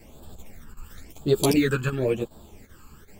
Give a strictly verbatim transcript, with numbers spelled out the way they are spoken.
ये पानी इधर जमा हो जाता है।